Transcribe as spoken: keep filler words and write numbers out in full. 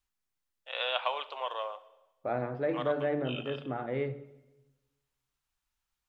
آه، حاولت مرة. فهتلاقيك بقى مرة كنت. دايما بتسمع ايه؟